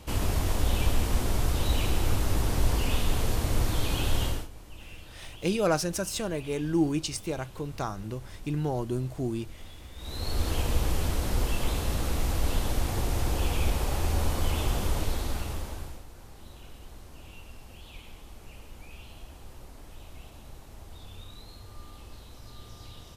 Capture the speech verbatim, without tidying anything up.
E io ho la sensazione che lui ci stia raccontando il modo in cui